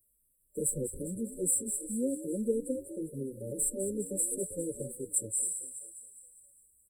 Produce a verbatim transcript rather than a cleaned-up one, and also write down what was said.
Deshalb handelt es sich hier eindeutig um eine Maßnahme des Verbraucherschutzes.